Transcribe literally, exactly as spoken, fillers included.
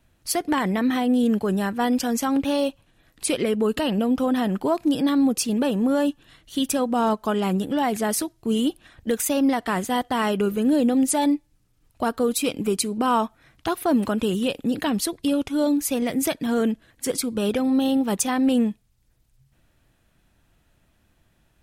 Xuất bản năm hai nghìn của nhà văn Chon Song-tae, chuyện lấy bối cảnh nông thôn Hàn Quốc những năm một nghìn chín trăm bảy mươi, khi trâu bò còn là những loài gia súc quý, được xem là cả gia tài đối với người nông dân. Qua câu chuyện về chú bò, tác phẩm còn thể hiện những cảm xúc yêu thương xen lẫn giận hờn giữa chú bé Dong-meng và cha mình.